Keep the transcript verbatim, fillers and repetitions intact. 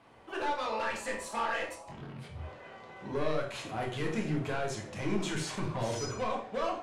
I have a license for it! Look, I get that you guys are dangerous and all, but well, well,